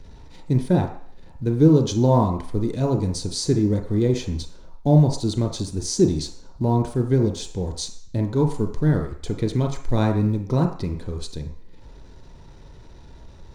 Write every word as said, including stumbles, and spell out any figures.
In fact, the village longed for the elegance of city recreations almost as much as the cities longed for village sports, and Gopher Prairie took as much pride in neglecting coasting